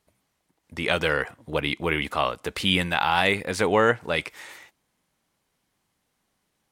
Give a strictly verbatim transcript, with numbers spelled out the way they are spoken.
the other, what do you, what do you call it? The P in the I, as it were. Like